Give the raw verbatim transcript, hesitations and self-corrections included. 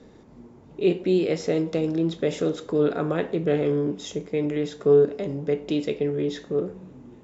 A P S N Tanglin Special School Ahmad Ibrahim Secondary School and Beatty Secondary School